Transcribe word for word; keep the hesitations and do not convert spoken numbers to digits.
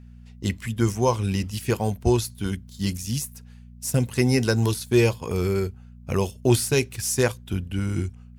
et puis de voir les différents postes qui existent, s'imprégner de l'atmosphère, euh, alors au sec certes de